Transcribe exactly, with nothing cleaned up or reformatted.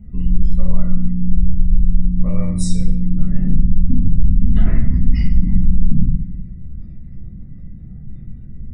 do trabalho. Palavra do Senhor. Amém.